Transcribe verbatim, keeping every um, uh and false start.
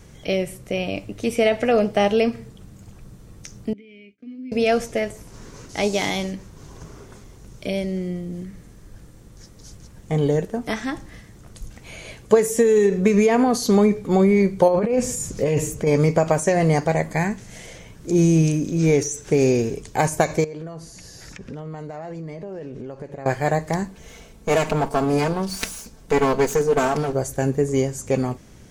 Este, quisiera preguntarle de cómo vivía usted allá en en en Lerdo. Ajá. Pues eh, vivíamos muy muy pobres. Este, mi papá se venía para acá y, y este hasta que él nos nos mandaba dinero de lo que trabajara acá, era como comíamos, pero a veces durábamos bastantes días que no.